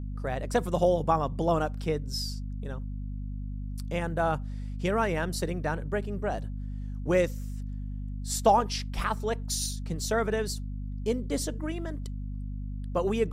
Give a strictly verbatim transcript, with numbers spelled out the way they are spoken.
cred, except for the whole Obama blown up kids, you know. And uh, here I am sitting down at Breaking Bread with staunch Catholics, conservatives, in disagreement. But we agree.